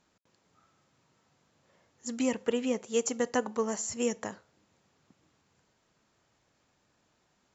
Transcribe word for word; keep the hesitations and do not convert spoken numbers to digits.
сбер привет я тебя так была света